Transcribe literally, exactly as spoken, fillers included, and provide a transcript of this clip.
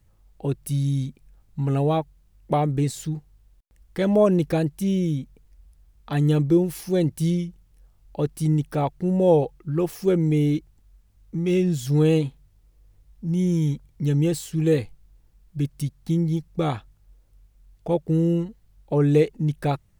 oti malawak kpam besu kemon nikanti anyambeun fuenti oti nika kumo lofueme menzuwe ni nyamie sule beti kingi kpa kokun ole nikak